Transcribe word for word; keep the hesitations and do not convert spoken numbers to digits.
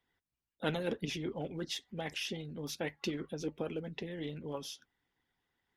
Another issue on which McShane was active as a parliamentarian was